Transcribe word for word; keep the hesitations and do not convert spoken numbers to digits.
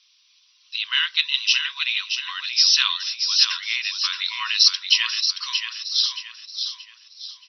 The American Ingenuity Award itself was created by the artist Jeff Koons.